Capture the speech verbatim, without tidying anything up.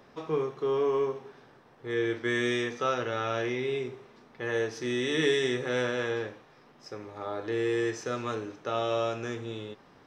आपको फिर बेकरारी कैसी है, संभाले संभलता नहीं।